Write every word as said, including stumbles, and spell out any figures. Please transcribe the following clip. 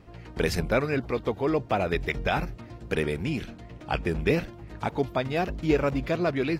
Presentaron el protocolo para detectar, prevenir, atender, acompañar y erradicar la violencia